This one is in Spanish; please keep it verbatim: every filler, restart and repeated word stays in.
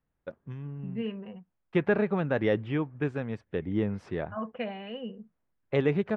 Mm, Dime. ¿qué te recomendaría yo desde mi experiencia? Ok. El eje